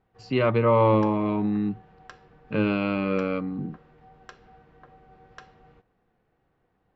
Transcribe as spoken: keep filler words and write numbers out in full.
sia però mh, ehm,